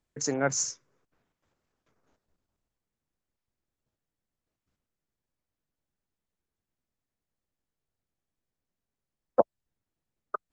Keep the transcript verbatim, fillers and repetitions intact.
Singers.